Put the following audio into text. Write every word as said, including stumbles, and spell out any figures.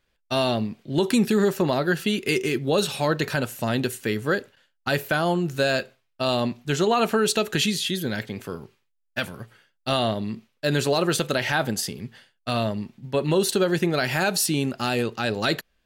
Um, looking through her filmography, it, it was hard to kind of find a favorite. I found that um, there's a lot of her stuff because she's she's been acting forever, um, and there's a lot of her stuff that I haven't seen. Um, but most of everything that I have seen, I I like.